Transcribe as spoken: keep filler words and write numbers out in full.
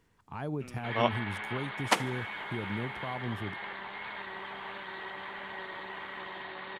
I would tag him. He was great this year. He had no problems with